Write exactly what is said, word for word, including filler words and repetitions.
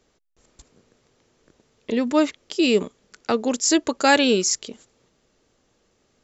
любовь ким огурцы по корейски